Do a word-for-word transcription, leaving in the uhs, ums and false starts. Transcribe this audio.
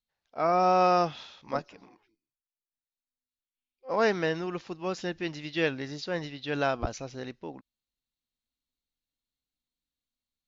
Ah, ma- ouais, mais nous, le football, c'est un peu individuel. Les histoires individuelles là, bah, ça, c'est l'époque.